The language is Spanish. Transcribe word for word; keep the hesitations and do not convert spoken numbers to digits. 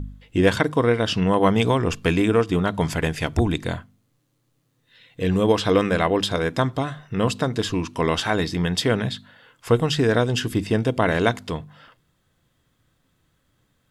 y dejar correr a su nuevo amigo los peligros de una conferencia pública. El nuevo salón de la Bolsa de Tampa, no obstante sus colosales dimensiones, fue considerado insuficiente para el acto,